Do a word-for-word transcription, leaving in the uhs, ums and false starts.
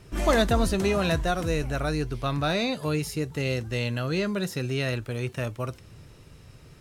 Bueno, estamos en vivo en la tarde de Radio Tupambaé. Hoy siete de noviembre es el Día del Periodista Deportivo.